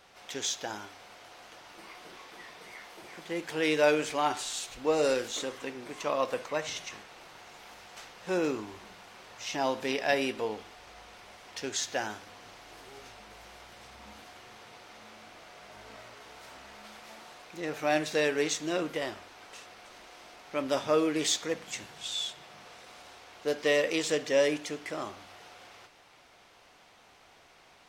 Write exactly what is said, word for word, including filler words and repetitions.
to stand. Particularly those last words of the, which are the question. Who shall be able to stand? Dear friends, there is no doubt from the Holy Scriptures that there is a day to come